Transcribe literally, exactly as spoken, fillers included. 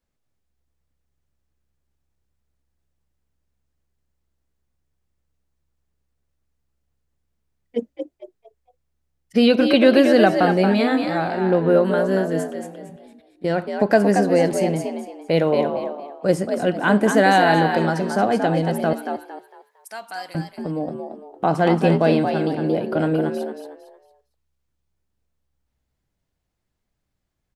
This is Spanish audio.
Sí, yo creo que yo desde la pandemia ah, lo veo más desde este. Yo pocas veces voy al cine, pero pues al- antes era lo que más se usaba y también estaba como pasar el tiempo ahí en familia y con amigos.